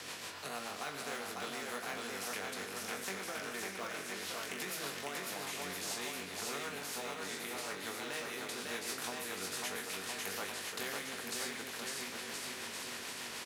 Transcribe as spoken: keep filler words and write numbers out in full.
Uh, I was there as a believer and as a skeptic. And the thing about it is, like, this is whitewashing, you see. We're in for you, it's like you're led into this confidence trip. It's like, dare you conceive it, conceive it.